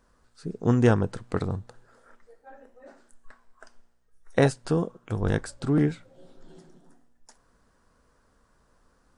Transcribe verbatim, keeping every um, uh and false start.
¿sí? Un diámetro, perdón. Esto lo voy a extruir.